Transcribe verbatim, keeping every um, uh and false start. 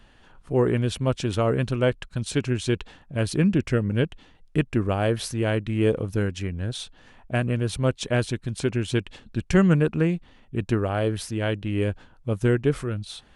For inasmuch as our intellect considers it as indeterminate, it derives the idea of their genus, and inasmuch as it considers it determinately, it derives the idea of their difference.